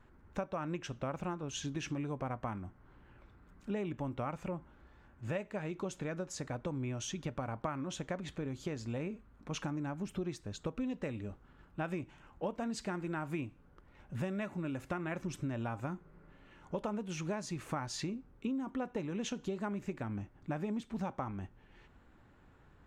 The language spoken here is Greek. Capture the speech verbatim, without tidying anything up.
Θα το ανοίξω το άρθρο να το συζητήσουμε λίγο παραπάνω. Λέει λοιπόν το άρθρο δέκα, είκοσι, τριάντα τοις εκατό μείωση και παραπάνω σε κάποιες περιοχές, λέει, από Σκανδιναβούς τουρίστες, το οποίο είναι τέλειο. Δηλαδή, όταν οι Σκανδιναβοί δεν έχουν λεφτά να έρθουν στην Ελλάδα, όταν δεν τους βγάζει η φάση, είναι απλά τέλειο. Λες, οκ, okay, γαμηθήκαμε. Δηλαδή, εμείς πού θα πάμε?